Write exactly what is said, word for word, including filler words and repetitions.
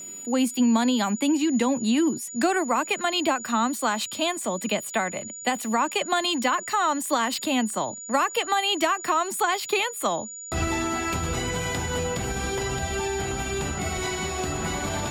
wasting money on things you don't use. Go to rocketmoney.com slash cancel to get started. That's rocketmoney.com slash cancel. rocketmoney.com slash cancel.